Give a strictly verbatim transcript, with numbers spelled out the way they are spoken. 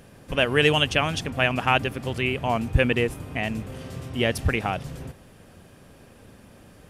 People that really want a challenge can play on the hard difficulty on permadeath, and yeah, it's pretty hard.